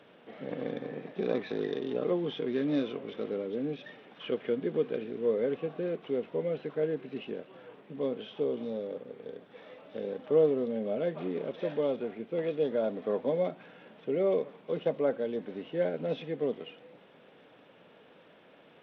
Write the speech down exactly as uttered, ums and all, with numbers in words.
Ε, κοίταξε, για λόγους ευγενίας, όπως καταλαβαίνεις, σε οποιονδήποτε αρχηγό έρχεται, του ευχόμαστε καλή επιτυχία. Λοιπόν, στον ε, ε, πρόεδρο Μεμαράκη, αυτό μπορώ να το ευχηθώ, γιατί έκανα μικρό κόμμα, του λέω όχι απλά καλή επιτυχία, να είσαι και πρώτος.